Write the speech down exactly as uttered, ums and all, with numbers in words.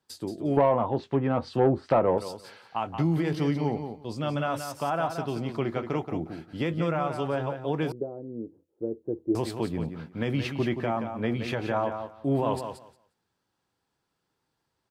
Úval na Hospodina svou starost a důvěřuj mu. To znamená, skládá se to z několika kroků. Jednorázového odevzdání své cesty Hospodinu. Nevíš kudy kam, nevíš jak dál, úval.